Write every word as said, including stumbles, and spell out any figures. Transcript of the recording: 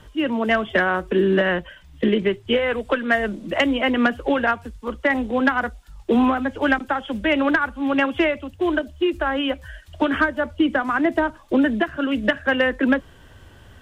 كثير مناوشة في في ليفيستير، وكل ما باني انا مسؤوله في سبورتنج ونعرف ومسؤوله نتاع شبان ونعرف المناوشات، وتكون بسيطه، هي تكون حاجه بسيطه معناتها، ونتدخل ويتدخل كل